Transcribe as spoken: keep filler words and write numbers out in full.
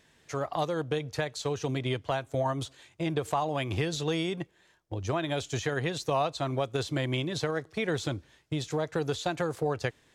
Other big tech social media platforms into following his lead. Well, joining us to share his thoughts on what this may mean is Eric Peterson. He's director of the Center for Tech.